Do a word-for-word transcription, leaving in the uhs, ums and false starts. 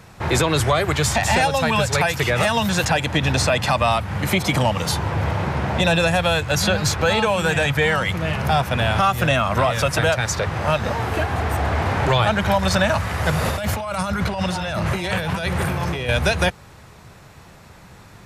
is on his way. We're just how long will it take? Together. How long does it take a pigeon to say cover fifty kilometres? You know, do they have a, a certain speed or do they vary? Half an hour. Half yeah. an hour, right? Yeah, so it's fantastic. About one hundred, right. one hundred kilometres an hour. They fly at one hundred kilometres an hour. Yeah, they, yeah. That, that